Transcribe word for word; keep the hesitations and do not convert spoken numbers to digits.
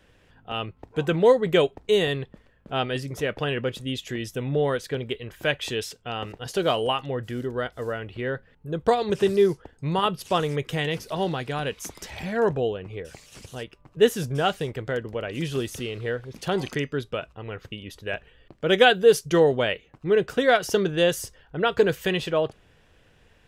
Um, but the more we go in, um, as you can see, I planted a bunch of these trees, the more it's going to get infectious. Um, I still got a lot more dude ar around here. And the problem with the new mob spawning mechanics, oh my god, it's terrible in here. Like, this is nothing compared to what I usually see in here. There's tons of creepers, but I'm going to get used to that. But I got this doorway. I'm going to clear out some of this. I'm not going to finish it all.